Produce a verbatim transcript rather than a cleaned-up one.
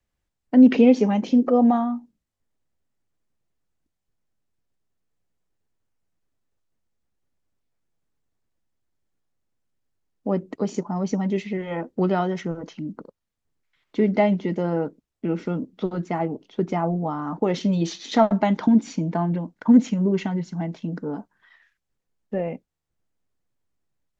那你平时喜欢听歌吗？我我喜欢，我喜欢就是无聊的时候听歌，就是当你觉得，比如说做家务、做家务啊，或者是你上班通勤当中，通勤路上就喜欢听歌。对，